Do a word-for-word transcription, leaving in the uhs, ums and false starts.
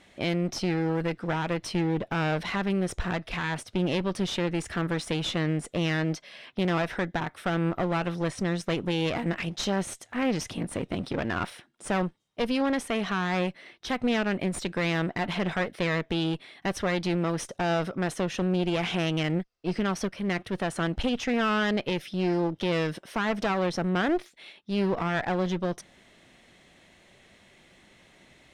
into the gratitude of having this podcast, being able to share these conversations. And, you know, I've heard back from a lot of listeners lately, and I just, I just can't say thank you enough. So if you want to say hi, check me out on Instagram at Head Heart Therapy. That's where I do most of my social media hanging. You can also connect with us on Patreon. If you give five dollars a month, you are eligible to